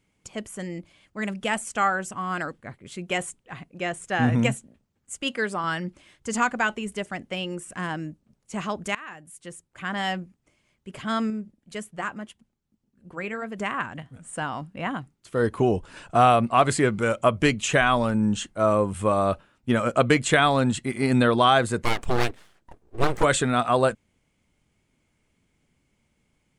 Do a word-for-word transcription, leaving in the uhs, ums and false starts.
tips, and we're going to have guest stars on, or actually guest guest uh, mm-hmm. guest speakers on to talk about these different things um, to help dads just kind of become just that much greater of a dad. So, yeah. It's very cool. Um, obviously, a, a big challenge of, uh, you know, a big challenge in their lives at that point. One question, and I'll let